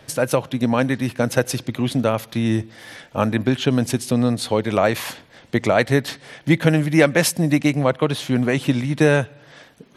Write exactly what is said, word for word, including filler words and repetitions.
Als auch die Gemeinde, die ich ganz herzlich begrüßen darf, die an den Bildschirmen sitzt und uns heute live begleitet. Wie können wir die am besten in die Gegenwart Gottes führen? Welche Lieder